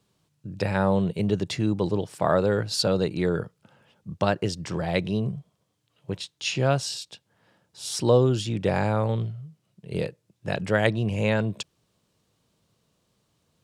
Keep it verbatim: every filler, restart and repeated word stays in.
down into the tube a little farther so that your butt is dragging, which just slows you down. It that dragging hand